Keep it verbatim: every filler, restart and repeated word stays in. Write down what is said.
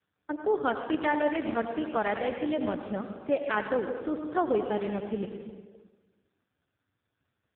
ତାଙ୍କୁ ହସ୍ପିଟାଲରେ ଭର୍ତ୍ତି କରାଯାଇଥିଲେ ମଧ୍ୟ ସେ ଆଦୌ ସୁସ୍ଥ ହୋଇପାରିନଥିଲେ।